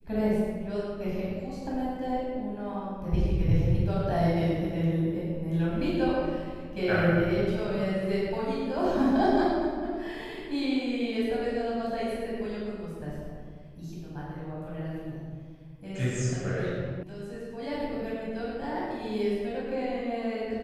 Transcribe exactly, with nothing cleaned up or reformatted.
¿Crees? Yo dejé justamente uno, te dije que dejé mi torta en el, en el, en el hornito, que Ajá. de hecho es de pollito, y esta vez nada más la hice de pollo con mostaza y jitomate, le voy a poner al final. Qué súper. Este, entonces voy a recoger mi torta y espero que